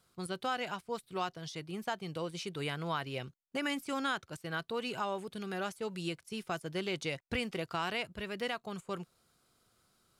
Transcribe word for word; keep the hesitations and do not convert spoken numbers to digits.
răspunzătoare a fost luată în ședința din douăzeci și doi ianuarie. De menționat că senatorii au avut numeroase obiecții față de lege, printre care prevederea conform